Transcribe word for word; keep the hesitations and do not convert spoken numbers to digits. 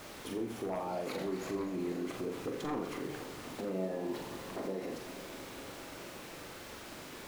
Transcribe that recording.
We fly every four years with pictometry, and they have